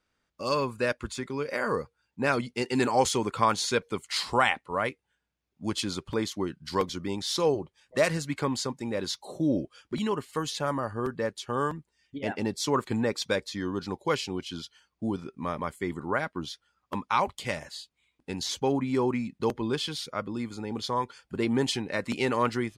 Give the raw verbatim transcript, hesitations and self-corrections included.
of that particular era. Now, and, and then also the concept of trap, right? Which is a place where drugs are being sold. That has become something that is cool. But you know, the first time I heard that term, yeah. and, and it sort of connects back to your original question, which is who are the, my, my favorite rappers? Um, Outkast and Spodioty Dopalicious, I believe is the name of the song. But they mentioned at the end, Andre